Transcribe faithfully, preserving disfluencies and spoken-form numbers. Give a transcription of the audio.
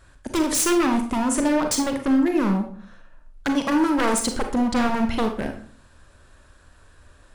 I think of so many things and I want to make them real, and the only way is to put them down on paper.